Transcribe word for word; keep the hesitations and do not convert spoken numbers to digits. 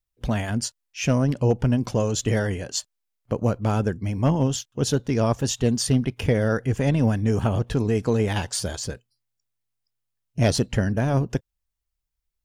plans showing open and closed areas. But what bothered me most was that the office didn't seem to care if anyone knew how to legally access it. As it turned out, the